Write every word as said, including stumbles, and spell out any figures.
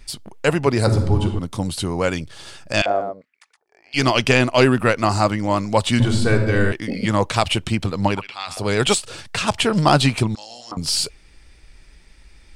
everybody has a budget when it comes to a wedding. Um, you know, again, I regret not having one. What you just said there, you know, captured people that might have passed away, or just capture magical moments.